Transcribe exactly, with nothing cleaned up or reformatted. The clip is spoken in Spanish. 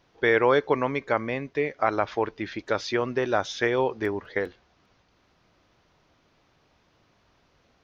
Cooperó económicamente a la fortificación del Aseo de Urgel.